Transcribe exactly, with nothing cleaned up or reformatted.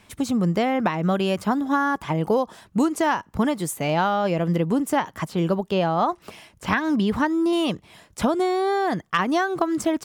싶으신 분들 말머리에 전화 달고 문자 보내주세요. 여러분들의 문자 같이 읽어볼게요. 장미환님, 저는 안양검찰청